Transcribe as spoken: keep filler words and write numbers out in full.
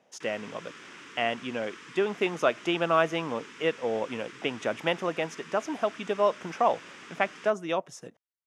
understanding of it. And, you know, doing things like demonizing or it or, you know, being judgmental against it doesn't help you develop control. In fact, it does the opposite.